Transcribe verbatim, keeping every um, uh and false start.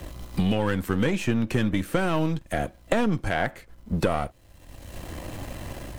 More information can be found at m pac dot